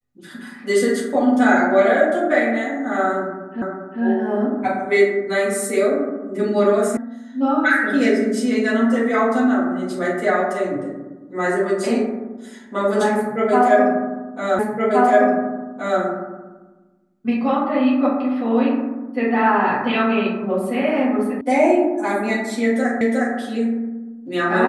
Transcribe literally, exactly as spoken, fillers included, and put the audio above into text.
Deixa eu te contar, agora eu tô bem, né? A, o, Aham. a bebê nasceu, demorou assim. Aqui Nossa, a gente ainda não teve alta, não. A gente vai ter alta ainda. Mas eu vou te, é, mas eu vou te mas fala, aproveitar. pra- Ah, fala, aproveitar. pra- Ah, me conta aí como que foi. Você tá, tem alguém com você? Você tem, a minha tia tá, tá aqui. Minha mãe